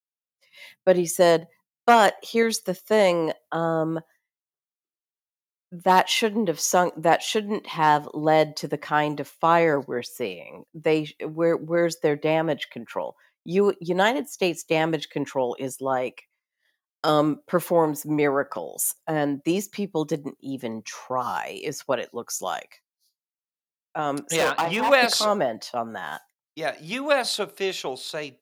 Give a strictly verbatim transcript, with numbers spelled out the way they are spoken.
But he said, "But here's the thing, um" "that shouldn't have sunk that shouldn't have led to the kind of fire we're seeing. They sh where where's their damage control? You United States damage control is like, um, performs miracles, and these people didn't even try, is what it looks like." Um, so Yeah, I have to U S comment on that. Yeah, U S officials say